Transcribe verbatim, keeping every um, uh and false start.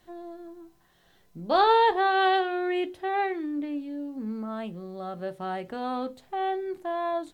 But I'll return to you, my love, if I go ten thousand